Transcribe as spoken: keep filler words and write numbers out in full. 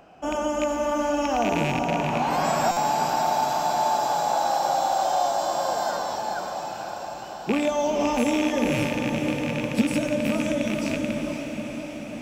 We all are here to celebrate